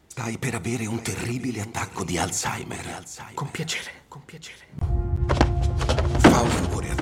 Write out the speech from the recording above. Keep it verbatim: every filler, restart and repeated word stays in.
Stai per avere un terribile attacco di Alzheimer. Con piacere, con piacere. Fa un favore a